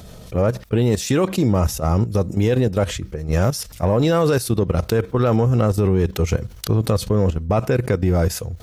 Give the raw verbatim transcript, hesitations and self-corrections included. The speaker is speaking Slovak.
priniesť širokým masám za mierne drahší peniaz, ale oni naozaj sú dobrá. To je podľa môjho názoru je to, že to som tam spomenul, že baterka deviceov.